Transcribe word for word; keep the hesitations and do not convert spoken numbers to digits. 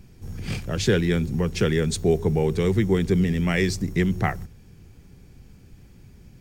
uh, Shelley and what Shelley and spoke about, or if we're going to minimize the impact